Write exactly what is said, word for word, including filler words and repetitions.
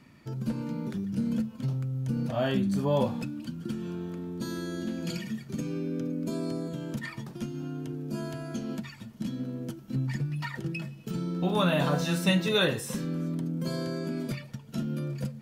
はい、ウツボ。ほぼね、はちじゅっセンチぐらいです。